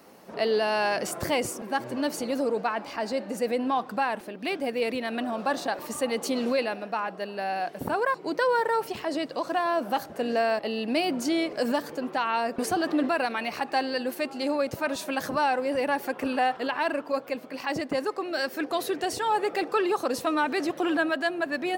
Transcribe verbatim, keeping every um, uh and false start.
الستريس الضغط النفسي اللي يظهروا بعد حاجات ديزيفينمون كبار في البلاد، هذا يرينا منهم برشا في السنتين الأولى من بعد الثورة. وتوا راهو في حاجات أخرى، الضغط المادي، الضغط نتاع وصلت من برا، معني حتى اللوفات اللي هو يتفرج في الأخبار ويرافق العرك وكل في الحاجات هذوكم في الكونسلتاسيون هذاك الكل يخرج. فما عباد يقولوا لنا مدام ماذا بيا